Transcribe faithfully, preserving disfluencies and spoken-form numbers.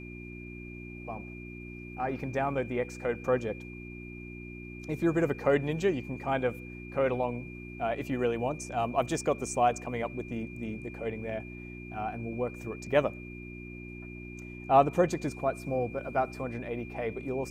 bump. Uh, you can download the Xcode project. If you're a bit of a code ninja, you can kind of code along uh, if you really want. Um, I've just got the slides coming up with the, the, the coding there, uh, and we'll work through it together. Uh, the project is quite small, but about two hundred eighty K, but you'll also